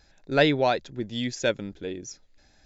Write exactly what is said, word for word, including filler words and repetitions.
Lay white with U seven, please.